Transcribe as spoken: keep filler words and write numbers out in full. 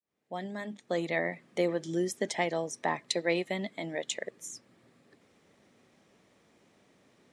One month later, they would lose the titles back to Raven and Richards.